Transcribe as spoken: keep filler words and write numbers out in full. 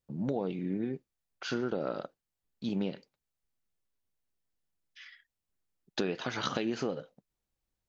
墨鱼汁的意面，对，它是黑色的。